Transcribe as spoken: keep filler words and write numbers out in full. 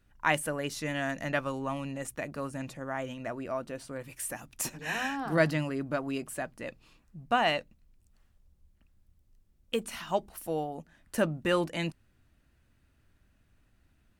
isolation and of aloneness that goes into writing that we all just sort of accept yeah. grudgingly, but we accept it. But it's helpful to build in